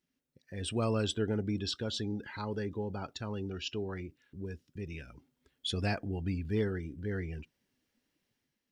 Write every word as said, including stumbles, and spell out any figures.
as well as they're going to be discussing how they go about telling their story with video. So that will be very, very interesting.